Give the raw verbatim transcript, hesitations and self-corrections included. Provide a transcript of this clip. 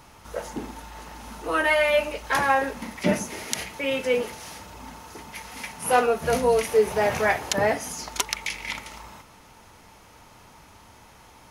Morning. Um, just feeding some of the horses their breakfast.